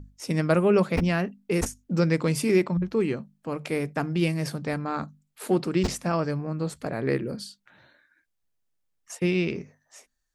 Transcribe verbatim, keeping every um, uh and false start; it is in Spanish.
Sin embargo, lo genial es donde coincide con el tuyo, porque también es un tema futurista o de mundos paralelos. Sí,